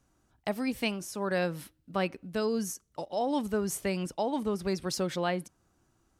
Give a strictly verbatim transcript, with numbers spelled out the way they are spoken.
everything sort of like those, all of those things, all of those ways we're socialized